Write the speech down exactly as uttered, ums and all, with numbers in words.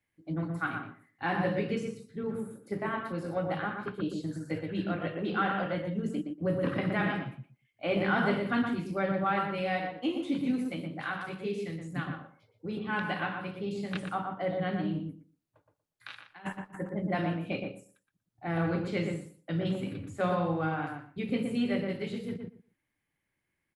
in no time. And the biggest proof to that was all the applications that we are, we are already using with the pandemic. In other countries worldwide, they are introducing the applications now. We have the applications up and running as the pandemic hits, uh, which is amazing. So uh, you can see that the digital